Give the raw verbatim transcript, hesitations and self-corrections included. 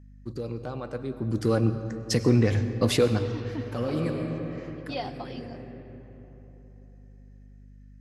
kebutuhan utama tapi kebutuhan sekunder, opsional. Kalau ingat. Iya, kalau ingat.